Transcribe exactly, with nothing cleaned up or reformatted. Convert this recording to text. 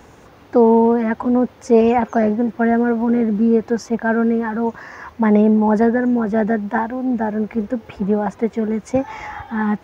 তো এখন হচ্ছে আর কয়েকদিন পরে আমার বোনের বিয়ে, তো সে কারণে আরও মানে মজাদার মজাদার দারুণ দারুণ কিন্তু ভিডিও আসতে চলেছে।